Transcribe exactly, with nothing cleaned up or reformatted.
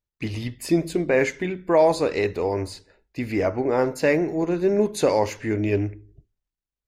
Beliebt sind zum Beispiel Browser-Add-ons, die Werbung anzeigen oder den Nutzer ausspionieren.